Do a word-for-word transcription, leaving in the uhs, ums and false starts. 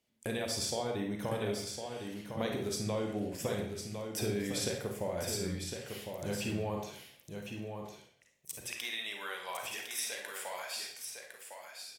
in our society, we kind of society, we kind make it this noble thing this noble to thing sacrifice. To and, sacrifice. You know, if you want, you know, if you want to get anywhere in life, you have to sacrifice. You have to sacrifice.